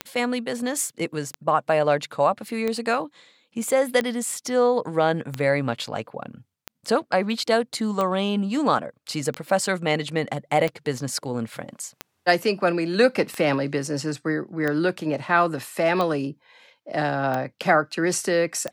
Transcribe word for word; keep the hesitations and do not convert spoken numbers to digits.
family business. It was bought by a large co-op a few years ago. He says that it is still run very much like one. So I reached out to Lorraine Uhlaner. She's a professor of management at EDHEC Business School in France. I think when we look at family businesses, we're, we're looking at how the family uh, characteristics,